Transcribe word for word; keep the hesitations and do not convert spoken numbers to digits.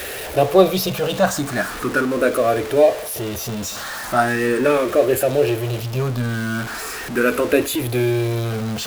D'un point de vue sécuritaire, c'est clair. Totalement d'accord avec toi. C'est, c'est, c'est... Enfin, là encore récemment, j'ai vu les vidéos de, de la tentative de, je